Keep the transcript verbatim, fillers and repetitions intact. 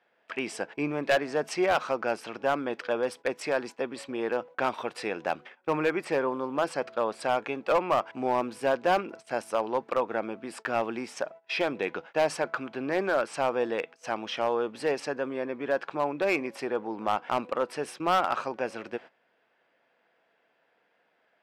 ფრის ინვენტარიზაცია ახალგაზრდა მეტყევე სპეციალისტების მიერ განხორციელდა, რომლებიც ეროვნულმა სატყეო სააგენტომ მოამზადა სასწავლო პროგრამების გავლის შემდეგ. დასაქმდნენ საველე სამუშაოებზე ეს ადამიანები, რა თქმა უნდა, ინიცირებულმა ამ პროცესმა ახალგაზრდებს